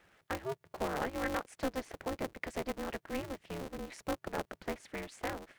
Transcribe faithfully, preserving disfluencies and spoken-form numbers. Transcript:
I hope, Cora, you are not still disappointed because I did not agree with you when you spoke about the place for yourself.